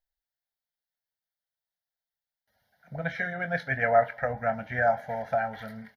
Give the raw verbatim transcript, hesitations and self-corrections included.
I'm going to show you in this video how to program a G R four thousand